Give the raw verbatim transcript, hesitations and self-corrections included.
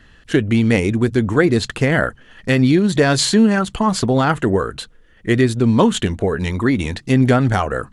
should be made with the greatest care and used as soon as possible afterwards. It is the most important ingredient in gunpowder.